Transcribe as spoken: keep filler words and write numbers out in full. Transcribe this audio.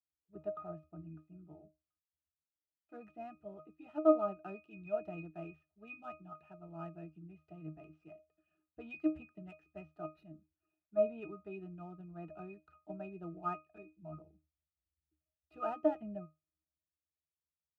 with the corresponding symbol. For example, if you have a live oak in your database, we might not have a live oak in this database yet, but you could pick the next best option. Maybe it would be the northern red oak, or maybe the white oak model. To add that in the